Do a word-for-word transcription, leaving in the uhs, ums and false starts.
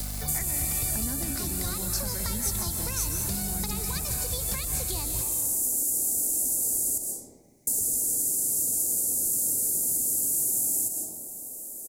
Another video will cover these topics in more detail. I want us to be friends again.